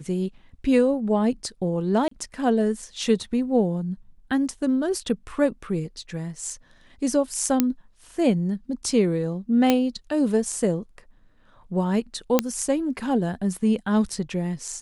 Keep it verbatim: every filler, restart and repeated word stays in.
The pure white or light colours should be worn, and the most appropriate dress is of some thin material made over silk, white or the same colour as the outer dress.